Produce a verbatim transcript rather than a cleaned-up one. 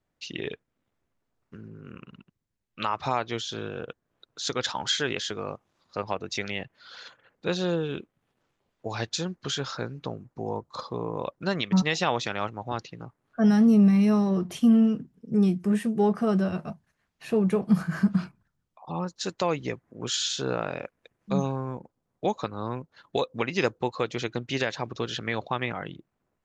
题，嗯，哪怕就是是个尝试，也是个很好的经验。但是我还真不是很懂播客。那你们今天下午想聊什么话题呢？可能你没有听，你不是播客的受众。啊，这倒也不是哎，嗯，我可能我我理解的播客就是跟 B 站差不多，只是没有画面而已。